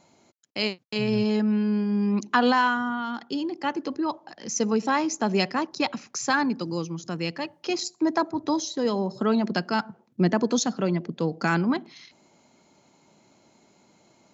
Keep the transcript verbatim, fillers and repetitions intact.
Ε, ε, αλλά είναι κάτι το οποίο σε βοηθάει σταδιακά και αυξάνει τον κόσμο σταδιακά και μετά από, τόσο χρόνια που τα, μετά από τόσα χρόνια που το κάνουμε